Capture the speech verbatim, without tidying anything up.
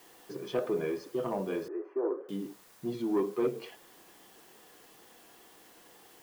Japonaise, irlandaise et cherokee, Mizuho Peak